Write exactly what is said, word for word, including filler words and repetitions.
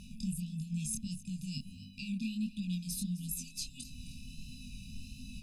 Kazandığını ispatlediği Ergenlik dönemi sonrası için